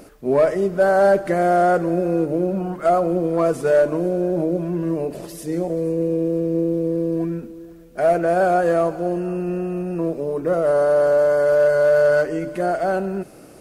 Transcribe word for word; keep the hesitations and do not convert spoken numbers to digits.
وَإِذَا كَالُوهُمْ أَو وَّزَنُوهُمْ يُخْسِرُونَ أَلَا يَظُنُّ أُولَٰئِكَ أَنَّ